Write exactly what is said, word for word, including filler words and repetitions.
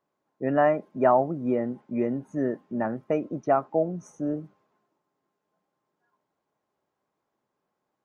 原来谣言源自南非一家公司。